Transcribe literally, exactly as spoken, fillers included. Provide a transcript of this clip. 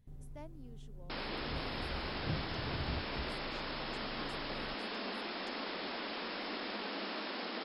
than usual.